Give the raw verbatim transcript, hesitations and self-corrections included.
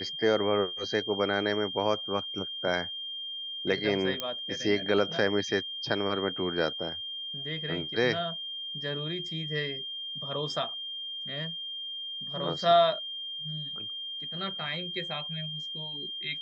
रिश्ते और भरोसे को बनाने में बहुत वक्त लगता है, एकदम लेकिन सही बात कह रहे किसी हैं एक यार, गलत कितना फहमी से क्षण भर में टूट जाता है। देख रहे हैं समझे? कितना जरूरी चीज है भरोसा है। भरोसा। भरोसा। हम्म। कितना टाइम के साथ में हम उसको एक